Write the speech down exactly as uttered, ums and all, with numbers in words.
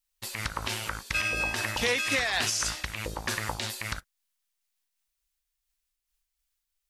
Capecast.